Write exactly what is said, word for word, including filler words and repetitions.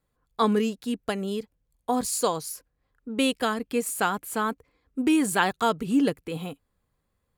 امریکی پنیر اور ساس بیکار کے ساتھ ساتھ بے ذائقہ بھی لگتے ہیں۔